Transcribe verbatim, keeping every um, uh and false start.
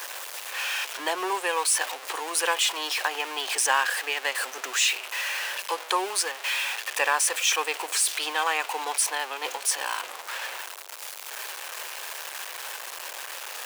Nemluvilo se o průzračných a jemných záchvěvech v duši, o touze, která se v člověku vzpínala jako mocné vlny oceánu.